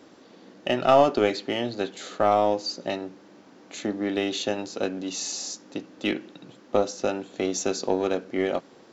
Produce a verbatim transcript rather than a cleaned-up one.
an hour to experience the trials and tribulations a destitute person faces over the period of